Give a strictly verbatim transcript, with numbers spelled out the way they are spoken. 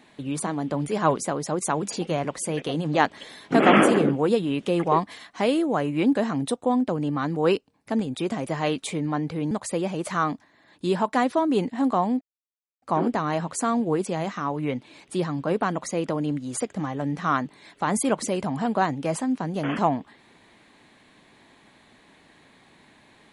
雨傘運動之後就首首次嘅六四紀念日，香港支聯會一如既往喺維園舉行燭光悼念晚會，今年主題就係全民團六四一起撐。而學界方面，香港港大學生會就喺校園自行舉辦六四悼念儀式同埋論壇，反思六四同香港人嘅身份認同。